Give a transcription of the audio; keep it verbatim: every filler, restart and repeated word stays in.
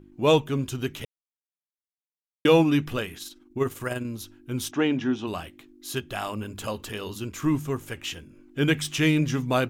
Welcome to the cave, the only place where friends and strangers alike sit down and tell tales in truth or fiction. In exchange of my